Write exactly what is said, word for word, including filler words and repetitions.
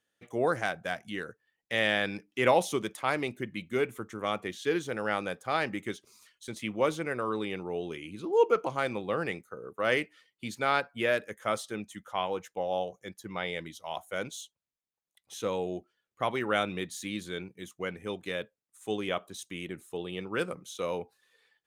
Gore had that year. And it also, the timing could be good for Trevante Citizen around that time, because since he wasn't an early enrollee, he's a little bit behind the learning curve, right? He's not yet accustomed to college ball and to Miami's offense. So probably around midseason is when he'll get fully up to speed and fully in rhythm. So